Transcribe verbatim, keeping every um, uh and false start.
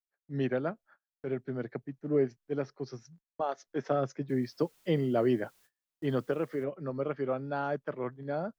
mírala, pero el primer capítulo es de las cosas más pesadas que yo he visto en la vida. Y no te refiero, no me refiero a nada de terror ni nada,